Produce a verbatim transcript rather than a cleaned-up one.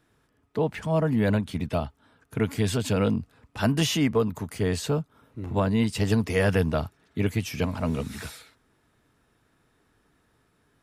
또 평화를 위하는 길이다. 그렇게 해서 저는 반드시 이번 국회에서 음. 법안이 제정돼야 된다. 이렇게 주장하는 겁니다.